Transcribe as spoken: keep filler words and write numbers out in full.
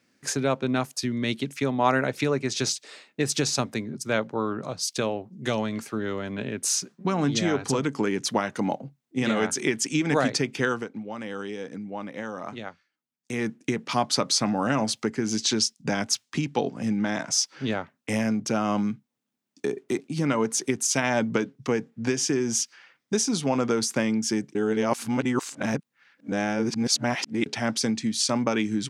mix it up enough to make it feel modern. I feel like it's just it's just something that we're uh, still going through, and it's well, and yeah, geopolitically, it's, it's whack-a-mole. You know, yeah. it's it's even if right. you take care of it in one area in one era, yeah, it it pops up somewhere else because it's just that's people in mass. Yeah, and um, it, it, you know, it's it's sad, but but this is this is one of those things. It really that taps into somebody who's